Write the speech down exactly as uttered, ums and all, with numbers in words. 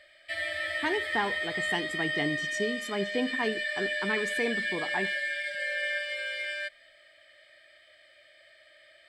kind of felt like a sense of identity. So I think I, and, and I was saying before that I